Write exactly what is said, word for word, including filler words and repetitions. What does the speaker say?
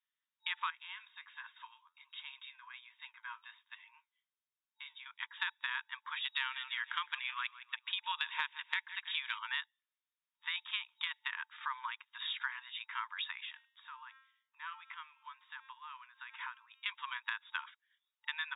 If I am successful in changing the way you think about this thing, and you accept that and push it down into your company, like the people that have to execute on it, they can't get that from like the strategy conversation. So like now we come one step below and it's like, how do we implement that stuff? And then